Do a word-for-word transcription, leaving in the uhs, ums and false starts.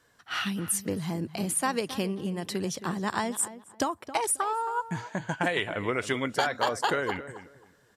Heinz Wilhelm Esser, wir kennen ihn natürlich alle als Doc Esser. Hi, einen wunderschönen guten Tag aus Köln.